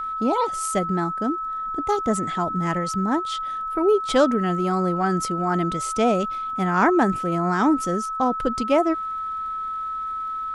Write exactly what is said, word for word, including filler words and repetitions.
"Yes," said Malcolm, "but that doesn't help matters much, for we children are the only ones who want him to stay, and our monthly allowances, all put together,